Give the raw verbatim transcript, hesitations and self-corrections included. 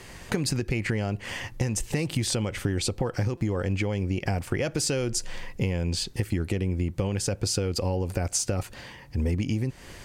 Welcome to the Patreon, and thank you so much for your support. I hope you are enjoying the ad-free episodes, and if you're getting the bonus episodes, all of that stuff, and maybe even